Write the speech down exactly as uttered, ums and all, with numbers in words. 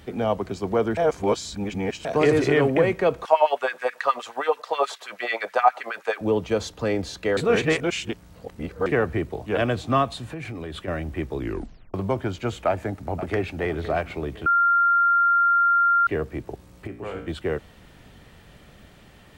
now because the weather was. But is it a wake-up call that, that comes real close to being a document that will just plain scare scare people, yeah. And it's not sufficiently scaring people. You, the book is just. I think the publication date is actually to scare people. People right. should be scared.